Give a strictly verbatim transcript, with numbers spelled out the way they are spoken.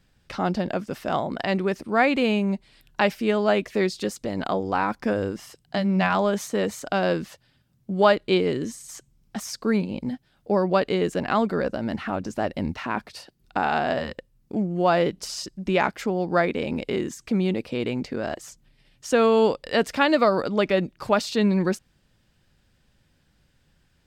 content of the film. And with writing, I feel like there's just been a lack of analysis of what is a screen or what is an algorithm and how does that impact uh, what the actual writing is communicating to us. So it's kind of a like a question and response.